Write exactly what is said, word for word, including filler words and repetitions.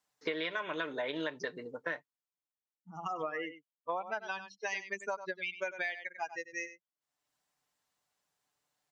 के लिए ना मतलब लाइन लग जाती थी, पता है? हाँ भाई, और ना लंच टाइम में सब जमीन पर बैठकर खाते थे।